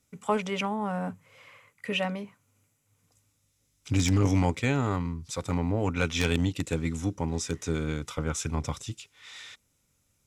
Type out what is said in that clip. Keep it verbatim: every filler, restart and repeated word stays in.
plus proche des gens euh, que jamais. Les humains vous manquaient à un certain moment, au-delà de Jérémy qui était avec vous pendant cette euh, traversée de l'Antarctique ?